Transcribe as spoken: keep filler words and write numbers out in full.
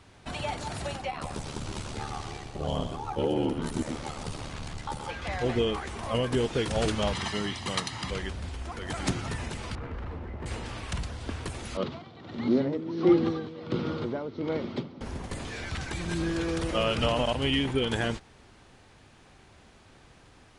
One. Oh. Hold up. I might be able to take all of them out at the very start so I can, so I can do this. Uh, you gonna hit the seat? Is that what you meant? Uh, no, I'm gonna use the enhanced.